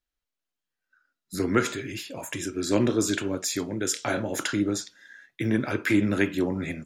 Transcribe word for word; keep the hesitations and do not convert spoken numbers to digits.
So möchte ich auf diese besondere Situation des Almauftriebes in den alpinen Regionen hinweisen.